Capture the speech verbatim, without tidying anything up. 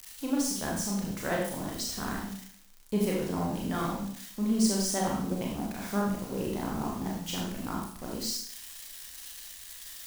He must have done something dreadful in his time, if it was only known, when he's so set on living like a hermit way down on that jumping-off place.